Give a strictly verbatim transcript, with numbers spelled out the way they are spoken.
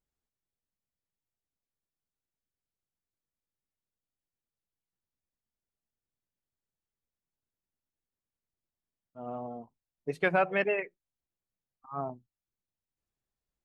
हाँ, इसके साथ मेरे। हाँ